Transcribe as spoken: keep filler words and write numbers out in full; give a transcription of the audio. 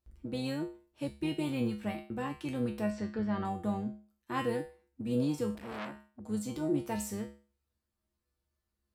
बेयो हेप्पी भेलिनिफ्राय बा किल'मिटारसो गोजानाव दं आरो बिनि जौथाया गुजिद' मिटारसो।